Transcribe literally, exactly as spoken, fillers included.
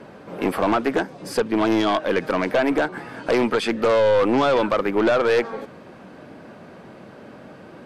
Informática, séptimo año electromecánica. Hay un proyecto nuevo en particular de